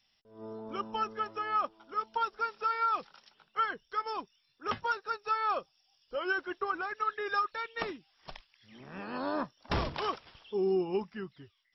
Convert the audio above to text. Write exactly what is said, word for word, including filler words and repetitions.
Lepaskan saya! Lepaskan saya! Eh, kamu! Lepaskan saya! Saya ketua lain undi lautan ni! Oh, okey, okey.